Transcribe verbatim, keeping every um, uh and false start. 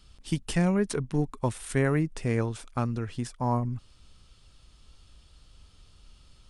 He carried a book of fairy tales under his arm.